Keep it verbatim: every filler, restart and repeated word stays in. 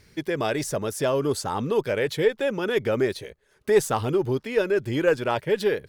તે મારી સમસ્યાઓનો સામનો કરે છે તે મને ગમે છે. તે સહાનુભૂતિ અને ધીરજ રાખે છે.